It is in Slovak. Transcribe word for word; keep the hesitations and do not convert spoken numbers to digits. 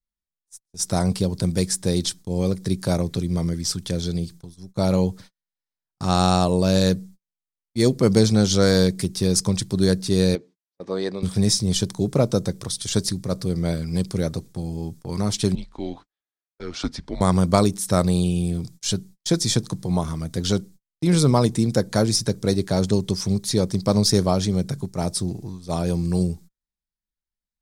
stánky alebo ten backstage po elektrikárov, ktorých máme vysúťažených, po zvukárov. Ale je úplne bežné, že keď skončí podujatie, jednoducho nesmie všetko upratať, tak proste všetci upratujeme neporiadok po, po návštevníkoch, všetci pomáhame baliť stany, všetci všetko pomáhame. Takže tým, že sme mali tým, tak každý si tak prejde každou tú funkciu a tým pádom si aj vážime takú prácu vzájomnú.